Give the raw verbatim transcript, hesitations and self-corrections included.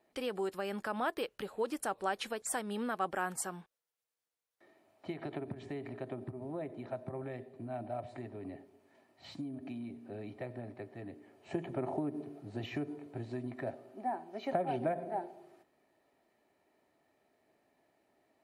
Требуют военкоматы, приходится оплачивать самим новобранцам. Те, которые представители, которые прибывают, их отправляют на обследование. Снимки и так далее, и так далее. Все это проходит за счет призывника. Да, за счет так же, да? Да.